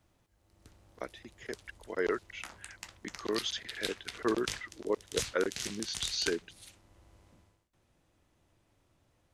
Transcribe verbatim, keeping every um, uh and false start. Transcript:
But he kept quiet, because he had heard what the alchemist said.